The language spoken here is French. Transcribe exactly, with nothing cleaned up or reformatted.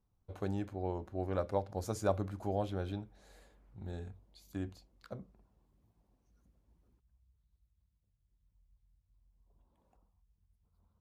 la poignée pour, euh, pour ouvrir la porte. Bon, ça, c'est un peu plus courant, j'imagine. Mais c'était les petits. Ah,